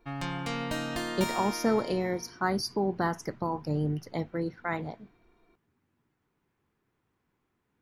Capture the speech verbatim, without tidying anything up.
It also airs high school basketball games every Friday.